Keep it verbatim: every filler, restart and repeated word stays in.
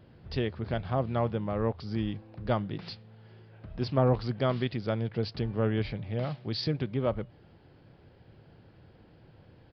take, we can have now the Maroczy Gambit. This Maroczy Gambit is an interesting variation here. We seem to give up a